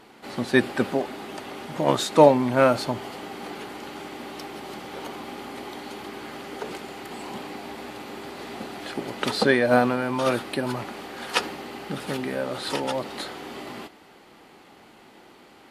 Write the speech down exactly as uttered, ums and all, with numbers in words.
som sitter på, på en stång här som svårt att se här när det är mörker, men det fungerar så att